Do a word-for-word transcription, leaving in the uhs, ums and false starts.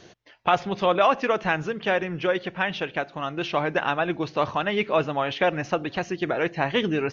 پس مطالعاتی را تنظیم کردیم جایی که پنج شرکت کننده شاهد عمل گستاخانه یک آزمایشگر نسبت به کسی که برای تحقیق